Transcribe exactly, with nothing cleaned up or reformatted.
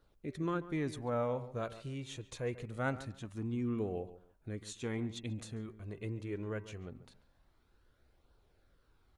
It might be as well that he should take advantage of the new law and exchange into an Indian regiment.